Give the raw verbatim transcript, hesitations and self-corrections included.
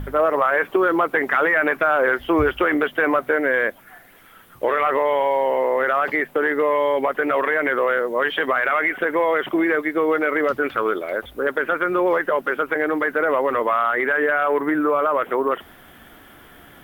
Eta berba, ez du ematen kalean eta ez du, ez du hainbeste ematen e, horrelako erabaki historiko baten aurrean edo e, oixe, ba, erabakitzeko eskubide eukiko duen herri baten zaudela, ez? Baina pensatzen dugu baita, o pensatzen genuen baita ere, ba, bueno, ba, iraia hurbildu ala, ba, seguru